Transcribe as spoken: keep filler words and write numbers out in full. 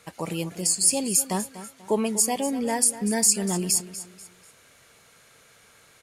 la corriente socialista comenzaron las nacionalizaciones.